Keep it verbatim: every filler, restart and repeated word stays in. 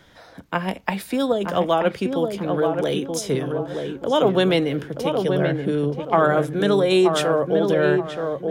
I, I feel like a lot of people like can relate people to, can relate a lot of women in particular who are of middle age or older,